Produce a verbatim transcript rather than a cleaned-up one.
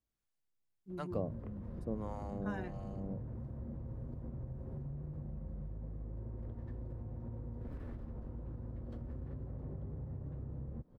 なんか、そはい。の、